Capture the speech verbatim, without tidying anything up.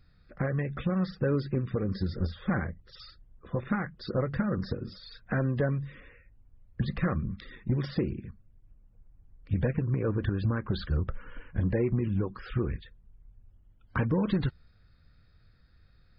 I may class those inferences as facts, for facts are occurrences, and, um, come, you will see. He beckoned me over to his microscope and bade me look through it. I brought into